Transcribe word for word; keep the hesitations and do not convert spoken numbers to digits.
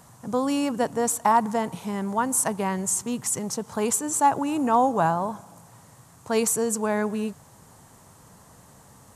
I believe that this Advent hymn once again speaks into places that we know well, places where we